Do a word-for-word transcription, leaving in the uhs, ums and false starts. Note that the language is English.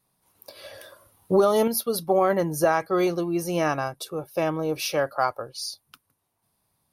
Williams was born in Zachary, Louisiana, to a family of sharecroppers.